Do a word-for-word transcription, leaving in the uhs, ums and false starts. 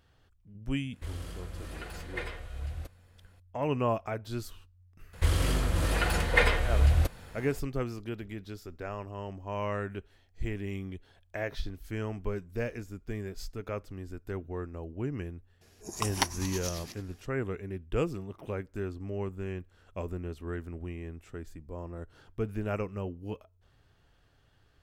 we all in all, I just I guess sometimes it's good to get just a down home, hard hitting action film, but that is the thing that stuck out to me, is that there were no women in the uh, in the trailer, and it doesn't look like there's more than oh then there's Raven Wynn, Tracy Bonner, but then I don't know what